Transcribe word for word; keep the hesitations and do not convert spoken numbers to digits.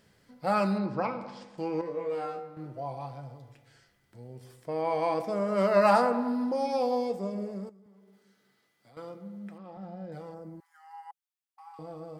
and wrathful and wild, both father and mother, and I am yours.